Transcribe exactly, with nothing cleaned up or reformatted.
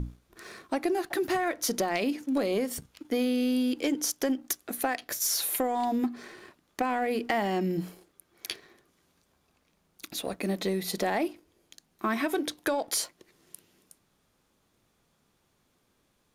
I'm going to compare it today with the instant effects from Barry M. That's what I'm going to do today. I haven't got